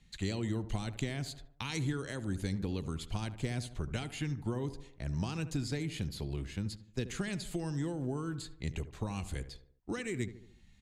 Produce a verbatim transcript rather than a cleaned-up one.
Scale your podcast? I Hear Everything delivers podcast production, growth, and monetization solutions that transform your words into profit. Ready to